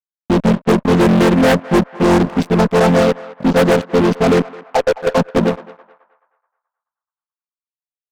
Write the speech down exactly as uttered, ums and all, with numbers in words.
চতুর্থ প্রজন্মের ম্যাকবুক প্রোর ঘোষণা করা হয় দুই হাজার ষোলো সালে